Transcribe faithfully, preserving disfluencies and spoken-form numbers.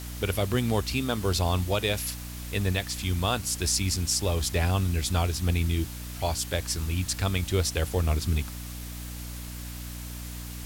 But if I bring more team members on, what if in the next few months the season slows down and there's not as many new prospects and leads coming to us, therefore not as many